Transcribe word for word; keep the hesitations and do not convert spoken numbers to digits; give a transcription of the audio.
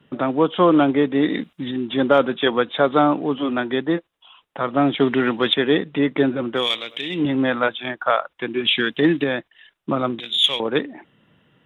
당 보초 난게디 진다의 제바 차장 우주 난게디 다른 쇼들을 보시래 디겐점도 알아티 닝멜라체카 텐데쇼텐데 말함데 소레